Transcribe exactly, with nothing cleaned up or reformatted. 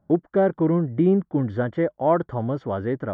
उपकार करून dean कूंट्झाचें odd Thomas वाजयत राव